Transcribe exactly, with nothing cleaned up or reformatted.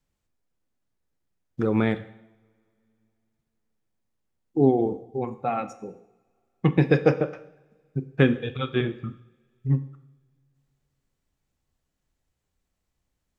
de Homer. Uh, puntazo. Te entiendo de eso.